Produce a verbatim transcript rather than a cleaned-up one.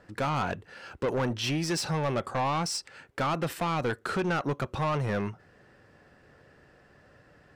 God. But when Jesus hung on the cross, God the Father could not look upon him